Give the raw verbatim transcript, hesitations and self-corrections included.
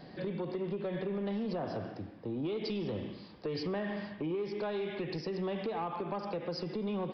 Country Putin की country में नहीं जा सकती। तो ये चीज है। तो इसमें ये इसका एक क्रिटिसिज्म है कि आपके पास कैपेसिटी नहीं होती